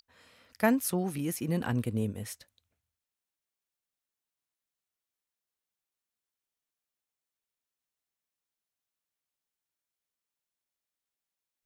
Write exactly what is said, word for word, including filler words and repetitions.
Ganz so, wie es ihnen angenehm ist.